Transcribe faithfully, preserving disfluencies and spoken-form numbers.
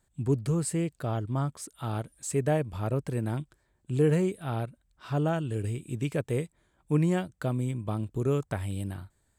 ᱵᱩᱫᱽᱫᱷᱚ ᱥᱮ ᱠᱟᱨᱞ ᱢᱟᱨᱠᱥ ᱟᱨ ᱥᱮᱫᱟᱭ ᱵᱷᱟᱨᱚᱛ ᱨᱮᱱᱟᱜ ᱞᱟᱹᱲᱦᱟᱹᱭ ᱟᱨ ᱦᱟᱞᱟ ᱞᱟᱹᱲᱦᱟᱹᱭ ᱤᱫᱤ ᱠᱟᱛᱮ ᱩᱱᱤᱭᱟᱜ ᱠᱟᱹᱢᱤ ᱵᱟᱝ ᱯᱩᱨᱟᱹᱣ ᱛᱟᱦᱮᱸᱭᱮᱱᱟ ᱾